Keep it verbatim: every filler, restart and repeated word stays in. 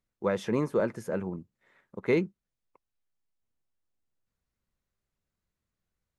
وعشرين سؤال تسألهوني. اوكي.